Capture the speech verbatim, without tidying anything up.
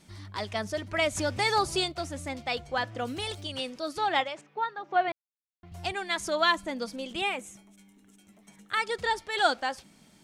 Alcanzó el precio de doscientos sesenta y cuatro mil quinientos dólares cuando fue vendido en una subasta en dos mil diez. Hay otras pelotas